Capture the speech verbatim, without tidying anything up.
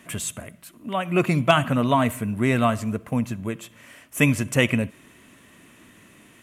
retrospect, like looking back on a life and realizing the point at which things had taken a